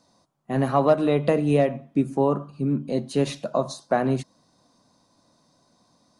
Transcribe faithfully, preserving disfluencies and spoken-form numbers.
An hour later he had before him a chest of Spanish.